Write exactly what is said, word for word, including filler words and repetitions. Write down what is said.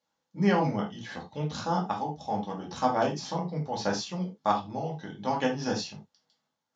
Néanmoins, ils furent contraints à reprendre le travail sans compensation par manque d'organisation.